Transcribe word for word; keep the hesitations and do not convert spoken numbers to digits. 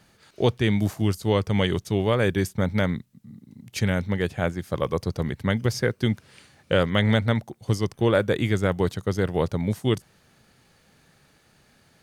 Ott én bufurc voltam a Jocóval, egyrészt mert nem csinált meg egy házi feladatot, amit megbeszéltünk, meg mert nem hozott kólát, de igazából csak azért voltam mufurc.